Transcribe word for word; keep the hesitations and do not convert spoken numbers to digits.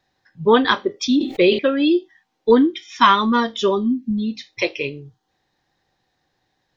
Bon Appetit Bakery und Farmer John Meat Packing.